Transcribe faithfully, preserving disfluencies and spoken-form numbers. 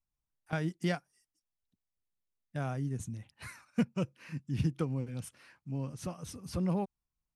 あ、いいや、いや、いいですね。いいと思います。もう、そそその方